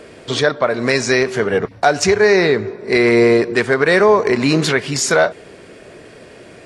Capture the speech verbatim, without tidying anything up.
social para el mes de febrero. Al cierre eh, de febrero, el I M S S registra